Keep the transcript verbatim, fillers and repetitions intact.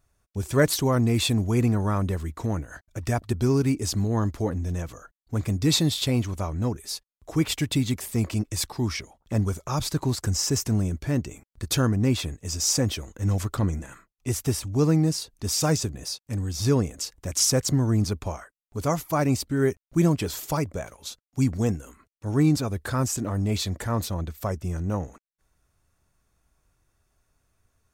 With threats to our nation waiting around every corner, adaptability is more important than ever. When conditions change without notice, quick strategic thinking is crucial. And with obstacles consistently impending, determination is essential in overcoming them. It's this willingness, decisiveness, and resilience that sets Marines apart. With our fighting spirit, we don't just fight battles, we win them. Marines are the constant our nation counts on to fight the unknown.